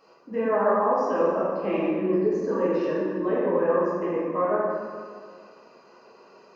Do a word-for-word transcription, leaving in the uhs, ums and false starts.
There are also obtained in the distillation light oils and a product